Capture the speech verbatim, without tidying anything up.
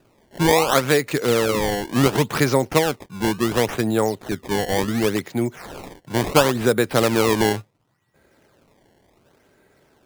avec euh, une représentante des, des enseignants qui était en ligne avec nous. Bonsoir Elisabeth Alain Moreno.